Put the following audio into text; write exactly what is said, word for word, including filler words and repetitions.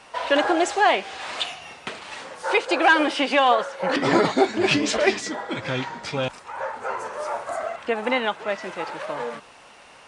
Do you want to come this way? fifty grand, she's yours. Okay, Claire. Have you ever been in an operating theatre before?